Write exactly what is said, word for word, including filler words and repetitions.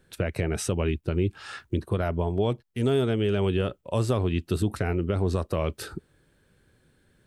fel kellene szabadítani, mint korábban volt. Én nagyon remélem, hogy a, azzal, hogy itt az ukrán behozatalt